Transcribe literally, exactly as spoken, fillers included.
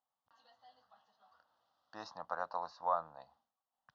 песня пряталась в ванной